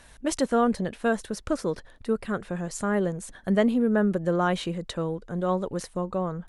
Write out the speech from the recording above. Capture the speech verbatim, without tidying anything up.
Mister Thornton at first was puzzled to account for her silence, and then he remembered the lie she had told and all that was foregone.